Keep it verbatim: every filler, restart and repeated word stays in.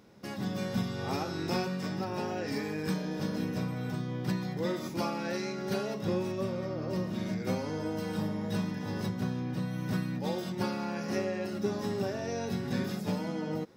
I'm not denying we're flying above it all. Hold my hand, don't let me fall.